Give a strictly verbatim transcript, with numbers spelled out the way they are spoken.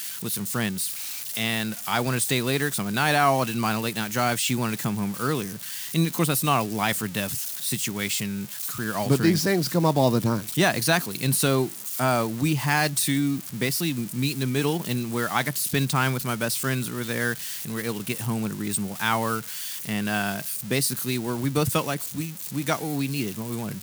with some friends. And I wanted to stay later because I'm a night owl. I didn't mind a late night drive. She wanted to come home earlier. And, of course, that's not a life or death situation, career altering. But these things come up all the time. Yeah, exactly. And so uh, we had to basically meet in the middle, and where I got to spend time with my best friends that were there, and we were able to get home at a reasonable hour. And uh, basically, where we both felt like we, we got what we needed, what we wanted.